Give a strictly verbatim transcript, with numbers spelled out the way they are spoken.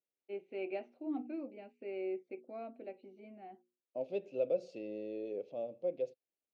Et c'est gastro un peu ou bien c'est c'est quoi un peu la cuisine? En fait, là-bas, c'est. Enfin, pas gastro.